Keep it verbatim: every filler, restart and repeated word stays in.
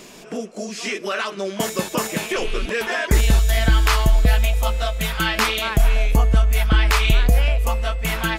Buku shit without no motherfucking filter, nigga. That pills that I'm on got me fucked up in my head. Fucked up in my head. Fucked up in my